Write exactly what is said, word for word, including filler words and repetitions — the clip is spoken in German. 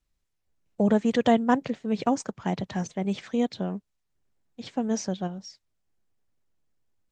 Oder wie du deinen Mantel für mich ausgebreitet hast, wenn ich frierte. Ich vermisse das.